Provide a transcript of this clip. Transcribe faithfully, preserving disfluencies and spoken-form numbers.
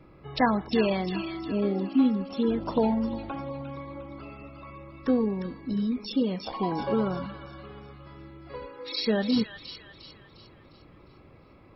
照见五蕴皆空，度一切苦厄，舍利